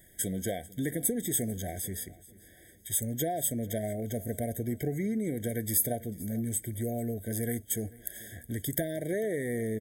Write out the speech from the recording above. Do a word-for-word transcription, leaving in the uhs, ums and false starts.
Sono già, le canzoni ci sono già, sì sì. Ci sono già, sono già, ho già preparato dei provini, ho già registrato nel mio studiolo casereccio le chitarre. E